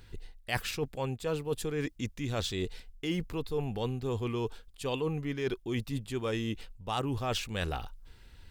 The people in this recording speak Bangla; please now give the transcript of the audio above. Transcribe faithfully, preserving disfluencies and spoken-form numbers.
একশো পঞ্চাশ বছরের ইতিহাসে এই প্রথম বন্ধ হল চলনবিলের ঐতিহ্যবাহী বারুহাস মেলা।